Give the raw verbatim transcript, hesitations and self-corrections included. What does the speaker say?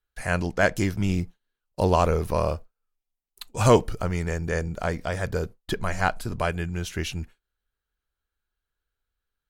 handled, that gave me a lot of uh, hope. I mean, and, and I, I had to tip my hat to the Biden administration